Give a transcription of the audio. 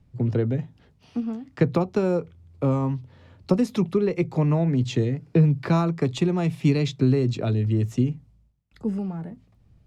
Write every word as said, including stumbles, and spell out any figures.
cum trebuie, uh-huh. că toată, uh, toate structurile economice încalcă cele mai firești legi ale vieții. Cuvânt mare.